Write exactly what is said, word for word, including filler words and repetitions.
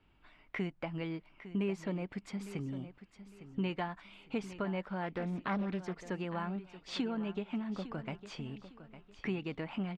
그 땅을 내 손에 붙였으니 내가 헤스본에 거하던 아모리 족속의 왕 시혼에게 행한 것과 같이 그에게도 행할